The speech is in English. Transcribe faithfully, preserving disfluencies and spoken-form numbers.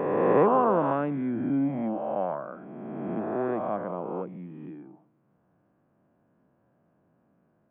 I knew you are. We're talking about what you